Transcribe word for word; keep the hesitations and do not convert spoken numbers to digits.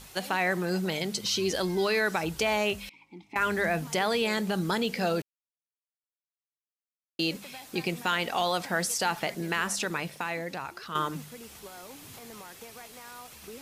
the FIRE movement. She's a lawyer by day and founder of Delianne the Money Coach. You can find all of her stuff at master my fire dot com.